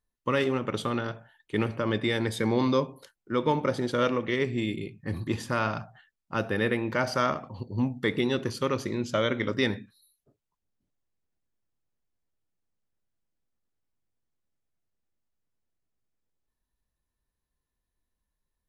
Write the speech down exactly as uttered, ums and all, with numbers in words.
Por ahí una persona que no está metida en ese mundo lo compra sin saber lo que es y empieza a tener en casa un pequeño tesoro sin saber que lo tiene.